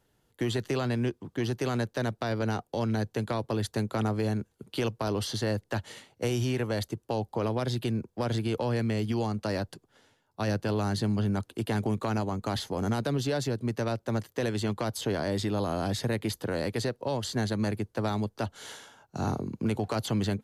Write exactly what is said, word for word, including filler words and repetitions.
Kyllä se tilanne, kyllä se tilanne tänä päivänä on näiden kaupallisten kanavien kilpailussa se, että ei hirveästi poukkoilla. Varsinkin, varsinkin ohjelmien juontajat ajatellaan semmoisina ikään kuin kanavan kasvoina. Nämä on tämmöisiä asioita, mitä välttämättä television katsoja ei sillä lailla edes rekisteröi, eikä se ole sinänsä merkittävää, mutta äh, niin kuin katsomisen